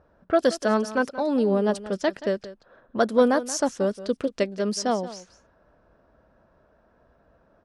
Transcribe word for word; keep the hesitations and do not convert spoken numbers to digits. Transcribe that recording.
Protestants not only were not protected, but were not suffered to protect themselves.